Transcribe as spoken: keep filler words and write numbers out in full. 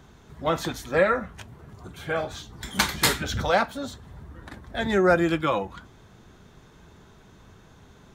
Once it's there, the tail just collapses and you're ready to go.